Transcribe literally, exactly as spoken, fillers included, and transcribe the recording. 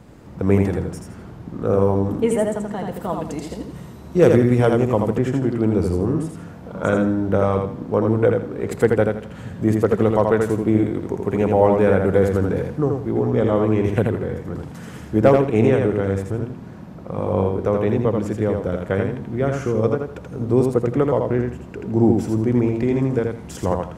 the maintenance. Um, Is that some kind of competition? Yeah, we will be having a competition between the zones, and uh, one would expect that these particular corporates would be putting up all their advertisement there. No, we won't be allowing any advertisement. Without any advertisement, uh, without any publicity of that kind, we are sure that those particular corporate groups would be maintaining that slot.